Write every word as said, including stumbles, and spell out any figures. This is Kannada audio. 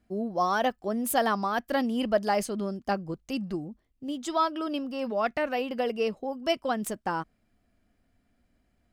ವಾರಕ್ಕೊಂದ್ಸಲ ಮಾತ್ರ ನೀರ್ ಬದ್ಲಾಯ್ಸೋದು ಅಂತ ಗೊತ್ತಿದ್ದೂ ನಿಜ್ವಾಗ್ಲೂ ನಿಮ್ಗೆ ವಾಟರ್ ರೈಡ್‌ಗಳ್ಗೆ ಹೋಗ್ಬೇಕು ಅನ್ಸತ್ತಾ?